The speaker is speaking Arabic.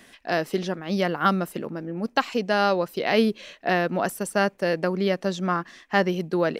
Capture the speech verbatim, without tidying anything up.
في الجمعية العامة في الأمم المتحدة وفي أي مؤسسات دولية تجمع هذه الدول.